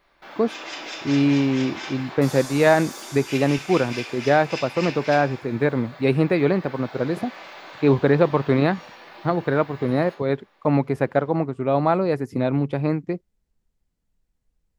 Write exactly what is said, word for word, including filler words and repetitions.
y, y pensarían de que ya no hay cura, de que ya esto pasó, me toca defenderme. Y hay gente violenta por naturaleza que buscaría esa oportunidad, ajá, buscaría la oportunidad de poder como que sacar como que su lado malo y asesinar mucha gente.